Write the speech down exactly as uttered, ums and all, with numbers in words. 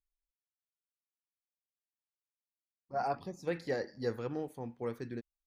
Bah, après, c'est vrai qu'il y a, il y a vraiment, enfin, pour la fête de la